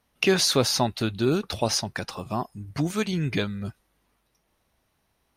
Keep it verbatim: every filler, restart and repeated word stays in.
soixante-deux trois cent quatre-vingts Bouvelinghem